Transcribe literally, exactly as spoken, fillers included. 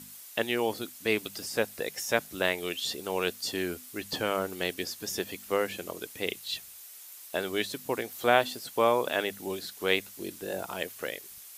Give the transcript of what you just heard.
And you'll also be able to set the accept language in order to return maybe a specific version of the page. And we're supporting Flash as well, and it works great with the iframe.